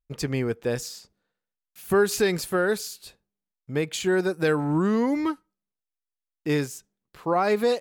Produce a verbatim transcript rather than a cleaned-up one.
to me with this. First things first, make sure that their room is private